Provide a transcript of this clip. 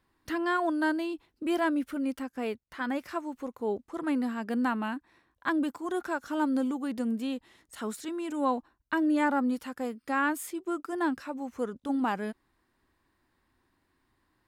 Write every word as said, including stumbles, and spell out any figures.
नोंथाङा अन्नानै बेरामिफोरनि थाखाय थानाय खाबुफोरखौ फोरमायनो हागोन नामा? आं बेखौ रोखा खालामनो लुगैदों दि सावस्रि मिरुआव आंनि आरामनि थाखाय गासैबो गोनां खाबुफोर दंमारो।